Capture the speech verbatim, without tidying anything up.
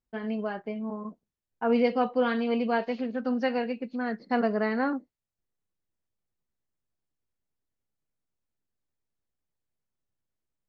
पुरानी बातें हो। अभी देखो, अब पुरानी वाली बातें फिर से तुमसे करके कितना अच्छा लग रहा है ना।